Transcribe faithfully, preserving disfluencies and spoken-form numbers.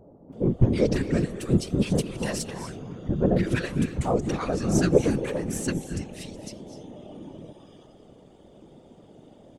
eight hundred twenty-eight meters tall, equivalent to two thousand seven hundred seventeen feet.